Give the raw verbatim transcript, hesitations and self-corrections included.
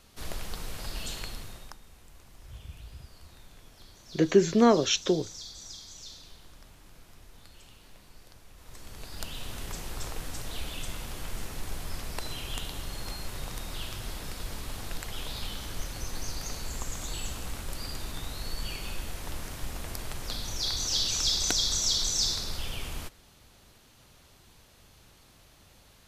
Да ты знала, что?